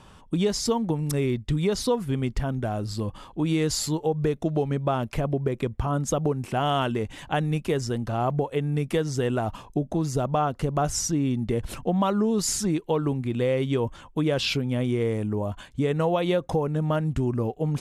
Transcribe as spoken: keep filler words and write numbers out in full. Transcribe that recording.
uYesu ongumncedi, uYesu ovima ithandazo, uYesu obeka ubomi bakhe abubeke phansi abondlale anikeze ngabo enikezela ukuze bakhe basinde. Umalusi olungileyo uyashunyayelwa, yena owayekhona emandulo